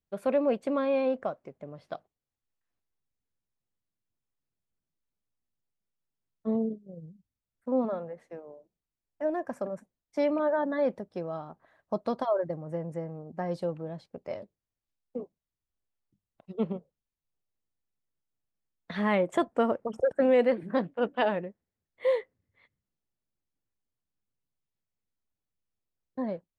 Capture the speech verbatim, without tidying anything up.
それもいちまん円以下って言ってました。うん。そうなんですよ。でもなんかその、スチーマーがないときは、ホットタオルでも全然大丈夫らしくて。うんはい、ちょっとおすすめです、ホットタオル。はい。